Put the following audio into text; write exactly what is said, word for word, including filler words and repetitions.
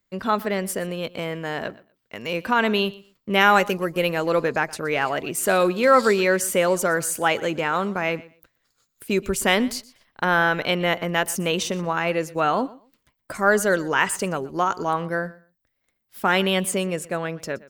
confidence in the in the in the economy. Now I think we're getting a little bit back to reality. So year over year, sales are slightly down by a few percent, um, and and that's nationwide as well. Cars are lasting a lot longer. Financing is going to